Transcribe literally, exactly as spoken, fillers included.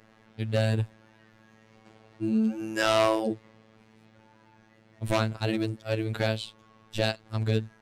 You're dead. No. I'm fine. I didn't even I didn't even crash. Chat, I'm good.